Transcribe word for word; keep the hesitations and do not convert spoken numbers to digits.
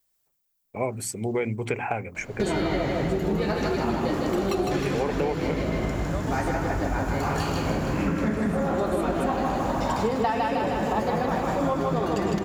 اه بس مو باين بوت الحاجه، مش فاكر اسمه ايه. الحوار دوت مهم.